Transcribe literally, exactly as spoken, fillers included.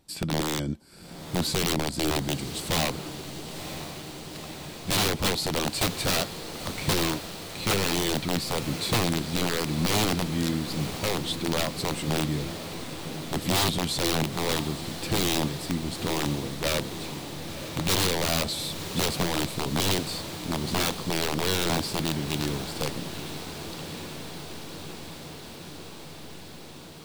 to the man who said he was the individual's father. Video posted on TikTok account Carrie Ann three seventy-two has generated millions of views and posts throughout social media, with users saying the boy was detained as he was throwing away garbage. The video lasts just more than four minutes, and it was not clear where in the city the video was taken.